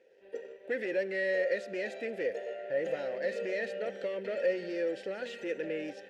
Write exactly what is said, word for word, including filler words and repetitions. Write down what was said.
Quý vị đang nghe ét bê ét tiếng Việt. Hãy vào ét bê ét chấm com chấm a u slash Vietnamese